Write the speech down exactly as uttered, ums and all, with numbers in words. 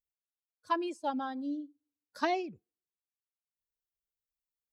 神様に帰る。